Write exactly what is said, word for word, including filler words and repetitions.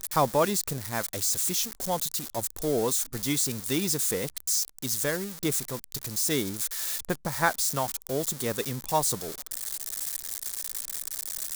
How bodies can have a sufficient quantity of pores producing these effects is very difficult to conceive, but perhaps not altogether impossible.